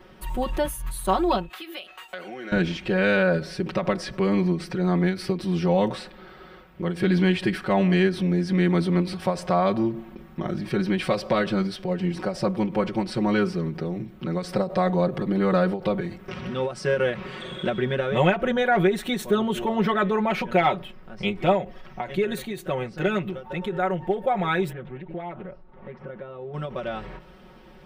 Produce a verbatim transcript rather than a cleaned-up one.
disputas só no ano que vem. É ruim, né? A gente quer sempre estar participando dos treinamentos, tanto dos jogos. Agora, infelizmente, tem que ficar um mês, um mês e meio mais ou menos afastado. Mas, infelizmente, faz parte, né, do esporte. A gente nunca sabe quando pode acontecer uma lesão. Então, o negócio é tratar agora para melhorar e voltar bem. Não vai ser a primeira vez. Não é a primeira vez que estamos com um jogador machucado. Então, aqueles que estão entrando têm que dar um pouco a mais dentro de quadra. Extra cada um para